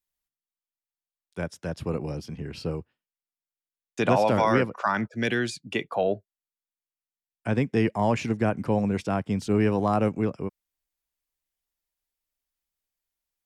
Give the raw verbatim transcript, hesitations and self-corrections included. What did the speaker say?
That's that's what it was in here. So did all start. of our have, crime committers get coal? I think they all should have gotten coal in their stocking. So we have a lot of we